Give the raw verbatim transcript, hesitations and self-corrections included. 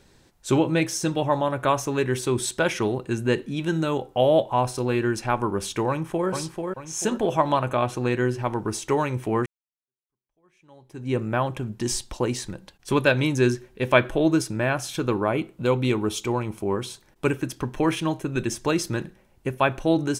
So what makes simple harmonic oscillators so special is that even though all oscillators have a restoring force, simple harmonic oscillators have a restoring force proportional to the amount of displacement. So what that means is if I pull this mass to the right, there'll be a restoring force, but if it's proportional to the displacement, if I pulled this